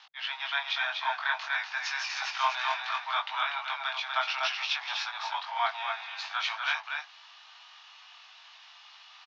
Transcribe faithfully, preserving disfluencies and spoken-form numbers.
Jeżeli nie będzie konkretnych decyzji ze strony prokuratury, no to będzie także oczywiście wniosek o odwołanie ministra Ziobry.